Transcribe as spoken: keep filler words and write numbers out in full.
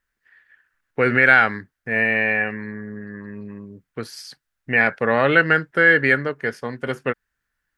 Pues mira, em, pues mira, probablemente viendo que son tres personas.